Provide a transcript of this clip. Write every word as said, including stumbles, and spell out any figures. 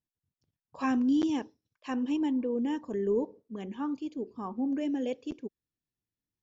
ความเงียบทำให้มันดูน่าขนลุกเหมือนห้องที่ถูกห่อหุ้มด้วยเมล็ดที่ถูก